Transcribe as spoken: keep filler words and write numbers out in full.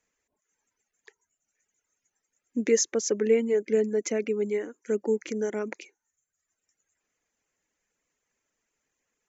Приспособление для натягивания прогулки на рамки.